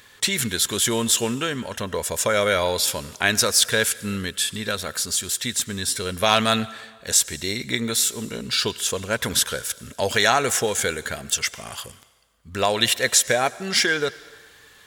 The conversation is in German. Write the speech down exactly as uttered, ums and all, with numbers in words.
Tiefendiskussionsrunde im Otterndorfer Feuerwehrhaus von Einsatzkräften mit Niedersachsens Justizministerin Wahlmann, S P D, ging es um den Schutz von Rettungskräften. Auch reale Vorfälle kamen zur Sprache. Blaulichtexperten schilderten